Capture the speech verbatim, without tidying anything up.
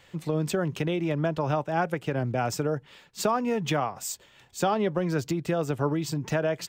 influencer and Canadian mental health advocate ambassador, Sonia Joss. Sonia brings us details of her recent TEDx